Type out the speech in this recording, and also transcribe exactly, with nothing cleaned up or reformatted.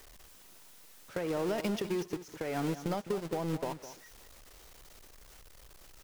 Crayola introduced its crayons not with one box,